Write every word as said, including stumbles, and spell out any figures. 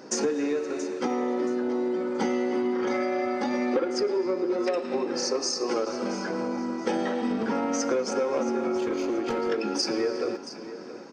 Лето протянул во мне напор сосна с красноватым чешуйчатым цветом.